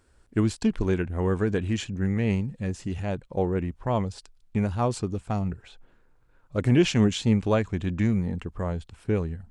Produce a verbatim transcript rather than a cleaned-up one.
It was stipulated, however, that he should remain, as he had already promised, in the house of the founders, a condition which seemed likely to doom the enterprise to failure.